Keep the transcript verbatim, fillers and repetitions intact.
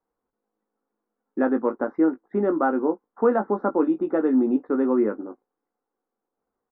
La deportación, sin embargo, fue la fosa política del ministro de Gobierno.